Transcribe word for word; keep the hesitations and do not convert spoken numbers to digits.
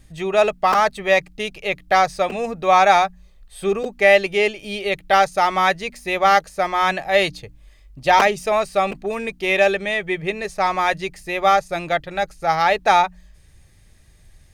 जुड़ल पाँच व्यक्तिक एकटा समूह द्वारा शुरू कयल गेल ई एकटा सामाजिक सेवाक समान अछि जाहिसँ सम्पूर्ण केरलमे विभिन्न सामाजिक सेवा संगठनक सहायता